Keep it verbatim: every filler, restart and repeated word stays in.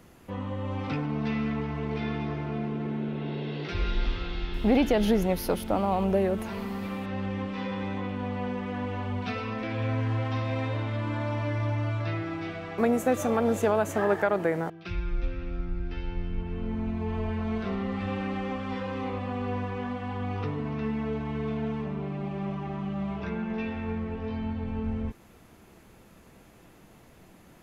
Берите от жизни все, что она вам дает. Мені здається, в мене з'явилася велика родина.